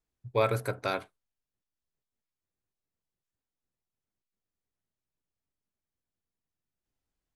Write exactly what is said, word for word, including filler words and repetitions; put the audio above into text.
Voy a rescatar.